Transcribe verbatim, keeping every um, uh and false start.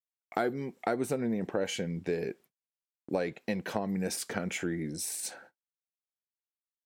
I'm I was under the impression that, like, in communist countries,